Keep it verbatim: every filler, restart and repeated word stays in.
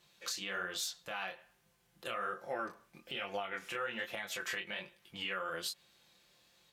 six years that, or, or, you know, longer during your cancer treatment years.